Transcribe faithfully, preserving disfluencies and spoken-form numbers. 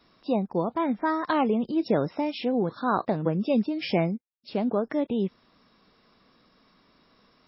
建国颁发二零一九三十五号等文件精神，全国各地